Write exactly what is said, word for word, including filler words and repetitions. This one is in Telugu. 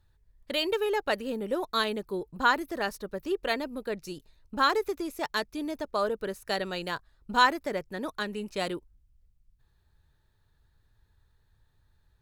రెండువేల పదిహేనులో ఆయనకు భారత రాష్ట్రపతి ప్రణబ్ ముఖర్జీ భారతదేశ అత్యున్నత పౌర పురస్కారమైన భారతరత్నను అందించారు.